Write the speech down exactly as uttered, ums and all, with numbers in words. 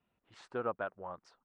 He stood up at once.